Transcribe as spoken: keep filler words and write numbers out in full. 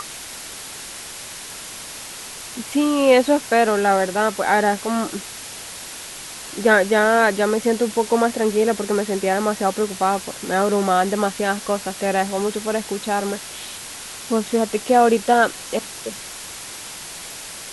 Sí, eso espero, la verdad. Pues ahora es como ya, ya, ya me siento un poco más tranquila porque me sentía demasiado preocupada, pues me abrumaban demasiadas cosas. Te agradezco mucho por escucharme. Pues fíjate que ahorita